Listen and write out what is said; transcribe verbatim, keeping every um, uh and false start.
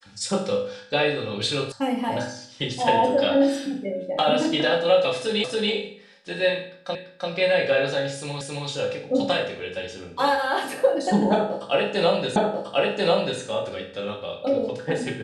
ちょっとガイドの後ろはいはい。話聞いたりああ、そうとか、話聞いてみたいな。話聞いた後なんか普通に、普通に全然関関係ないガイドさんに質問質問したら結構答えてくれたりするんで、ああ、そうなんだ。あれって何ですかあれって何ですかとか言ったらなんかうん。結構答えてくれ